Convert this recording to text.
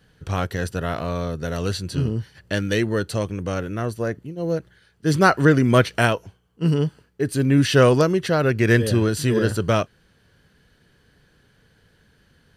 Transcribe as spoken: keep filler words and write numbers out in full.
podcast that I uh, that I listened to, mm-hmm. and they were talking about it, and I was like, you know what? There's not really much out. Mm-hmm. It's a new show. Let me try to get into yeah, it, see yeah. what it's about.